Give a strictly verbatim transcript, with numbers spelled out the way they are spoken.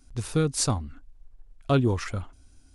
The third son, Alyosha.